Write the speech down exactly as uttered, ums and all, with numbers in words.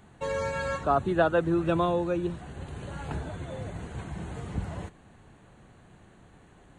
काफ़ी ज़्यादा भीड़ जमा हो गई है।